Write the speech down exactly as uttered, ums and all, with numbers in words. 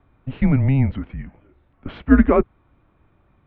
human means with you. The Spirit of God